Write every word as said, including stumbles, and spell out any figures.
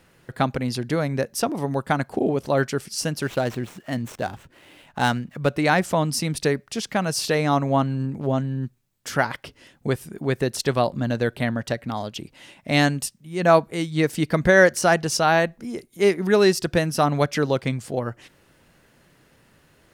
companies are doing that. Some of them were kind of cool with larger sensor sizes and stuff. Um, but the iPhone seems to just kind of stay on one one track with with its development of their camera technology. And, you know, if you compare it side to side, it really depends on what you're looking for.